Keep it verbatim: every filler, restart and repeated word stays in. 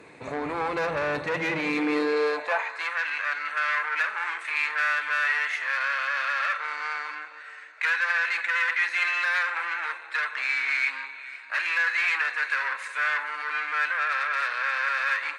يدخلونها تجري من تحتها الأنهار لهم فيها ما يشاءون كذلك يجزي الله المتقين الذين تتوفاهم الملائكة